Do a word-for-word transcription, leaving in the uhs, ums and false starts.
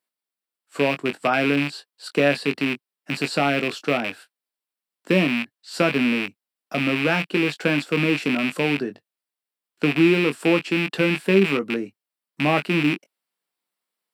fraught with violence, scarcity, and societal strife. Then, suddenly, a miraculous transformation unfolded. The wheel of fortune turned favorably, marking the